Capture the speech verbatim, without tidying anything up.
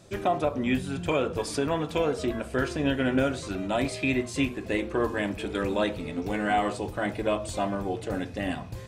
If comes up and uses the toilet, they'll sit on the toilet seat, and the first thing they're going to notice is a nice heated seat that they program to their liking. In the winter hours, they'll crank it up. Summer, we'll turn it down.